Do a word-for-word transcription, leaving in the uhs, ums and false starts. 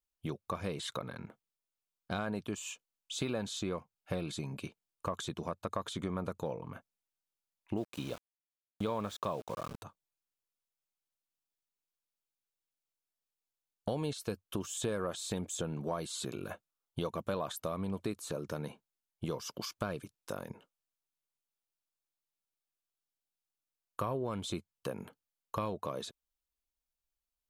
Jukka Heiskanen. Äänitys Silensio, Helsinki, kaksituhattakaksikymmentäkolme. Lukija Joonas Kaukoranta. Omistettu Sarah Simpson Weissille, joka pelastaa minut itseltäni, joskus päivittäin. Kauan sitten, kaukaisen.